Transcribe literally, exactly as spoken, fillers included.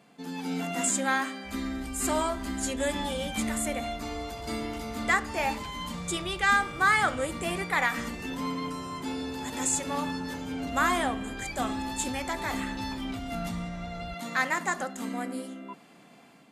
私はそう自分に言い聞かせる。だって君が前を向いているから。私も前を向くと決めたから。あなたと共に